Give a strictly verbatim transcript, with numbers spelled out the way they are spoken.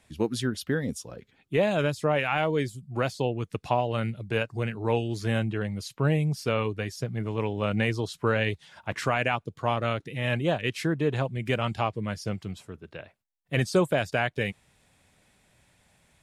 What was your experience like? Yeah, that's right. I always wrestle with the pollen a bit when it rolls in during the spring. So they sent me the little uh, nasal spray. I tried out the product, and yeah, it sure did help me get on top of my symptoms for the day. And it's so fast acting.